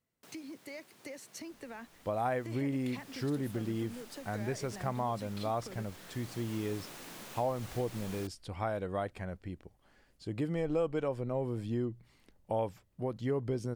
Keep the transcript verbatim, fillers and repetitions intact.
But I really truly believe, and this has come out in the last kind of two, three years, how important it is to hire the right kind of people. So give me a little bit of an overview of what your business